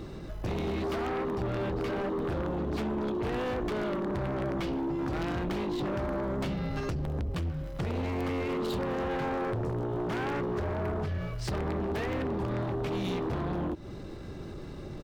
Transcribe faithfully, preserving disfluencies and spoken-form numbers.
These are words that go together, find me sure. We share my love, someday we'll keep on.